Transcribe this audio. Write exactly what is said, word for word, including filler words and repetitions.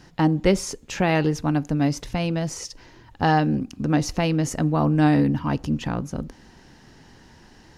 And this trail is one of the most famous, um, the most famous and well-known hiking trails.